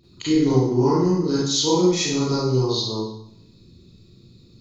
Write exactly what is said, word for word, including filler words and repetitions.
Kiwnął dłonią, lecz słowem się nadal nie ozwał.